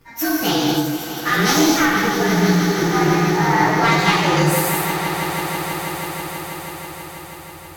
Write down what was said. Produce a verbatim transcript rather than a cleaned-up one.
Two things. I'm mainly talking to uh, black capitalists